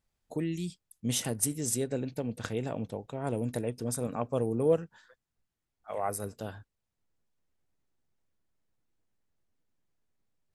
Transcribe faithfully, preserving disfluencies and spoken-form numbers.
كلي، مش هتزيد الزياده اللي انت متخيلها او متوقعها لو انت لعبت مثلا ابر ولور او عزلتها.